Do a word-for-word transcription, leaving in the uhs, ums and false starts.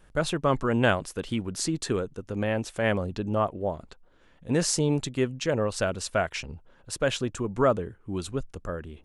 Professor Bumper announced that he would see to it that the man's family did not want, and this seemed to give general satisfaction, especially to a brother who was with the party.